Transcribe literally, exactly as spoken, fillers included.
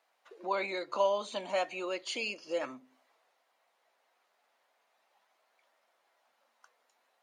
were your goals and have you achieved them?